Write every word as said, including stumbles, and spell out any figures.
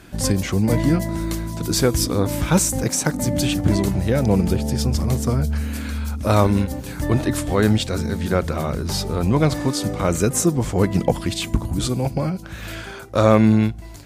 zehn schon mal hier. Das ist jetzt äh, fast exakt siebzig Episoden her, neunundsechzig ist unsere Zahl. Ähm, und ich freue mich, dass er wieder da ist. Äh, nur ganz kurz ein paar Sätze, bevor ich ihn auch richtig begrüße nochmal. Ähm,